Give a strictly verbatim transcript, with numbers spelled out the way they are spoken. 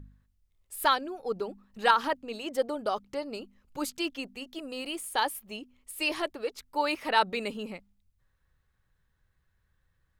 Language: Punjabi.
ਸਾਨੂੰ ਉਦੋਂ ਰਾਹਤ ਮਿਲੀ ਜਦੋਂ ਡਾਕਟਰ ਨੇ ਪੁਸ਼ਟੀ ਕੀਤੀ ਕੀ ਮੇਰੀ ਸੱਸ ਦੀ ਸਿਹਤ ਵਿੱਚ ਕੋਈ ਖ਼ਰਾਬੀ ਨਹੀਂ ਹੈ।